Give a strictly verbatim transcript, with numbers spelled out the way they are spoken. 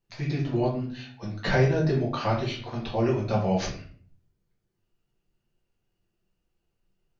entwickelt worden und keiner demokratischen Kontrolle unterworfen.